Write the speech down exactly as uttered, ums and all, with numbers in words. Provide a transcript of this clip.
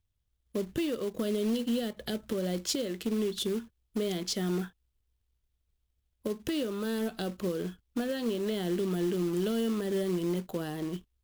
Opio okwanyo nyig yat apple acel ki nucu me acama. Opio maro apple ma rangine alum alum loyo ma rangine kwar-ni.